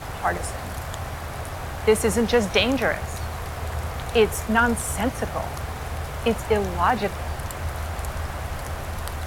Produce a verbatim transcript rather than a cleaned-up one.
partisan. This isn't just dangerous. It's nonsensical. It's illogical.